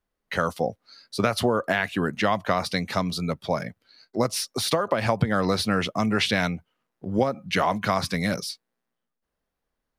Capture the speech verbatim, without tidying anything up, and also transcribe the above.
careful. So that's where accurate job costing comes into play. Let's start by helping our listeners understand what job costing is.